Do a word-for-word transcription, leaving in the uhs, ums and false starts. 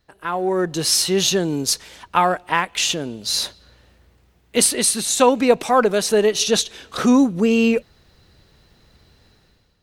our decisions, our actions. It's, it's to so be a part of us that it's just who we